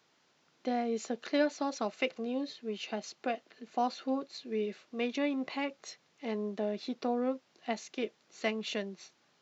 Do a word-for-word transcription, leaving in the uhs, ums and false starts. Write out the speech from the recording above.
there is a clear source of fake news which has spread falsehoods with major impact and the hitherto escaped sanctions